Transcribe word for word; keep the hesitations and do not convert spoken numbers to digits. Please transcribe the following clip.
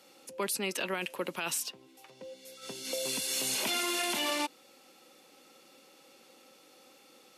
Sports news at around quarter past.